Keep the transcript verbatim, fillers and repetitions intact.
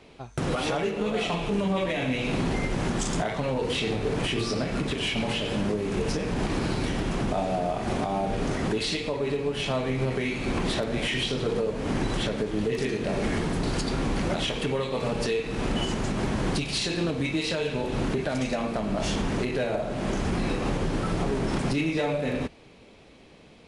শারীরিকভাবে সম্পূর্ণভাবে আমি এখনো সেভাবে সুস্থ নাই, কিছু সমস্যা এখন রয়ে গেছে। আর দেশে কবে যাব স্বাভাবিকভাবেই শারীরিক সুস্থতার সাথে রিলেটেড এটা। আর সবচেয়ে বড় কথা হচ্ছে চিকিৎসার জন্য বিদেশে আসবো এটা আমি জানতাম না, এটা যিনি জানতেন